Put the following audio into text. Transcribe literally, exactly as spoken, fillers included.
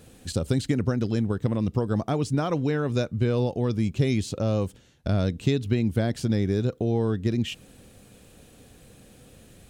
stuff. Thanks again to Brenda Lindwer coming on the program. I was not aware of that bill or the case of uh, kids being vaccinated or getting sh-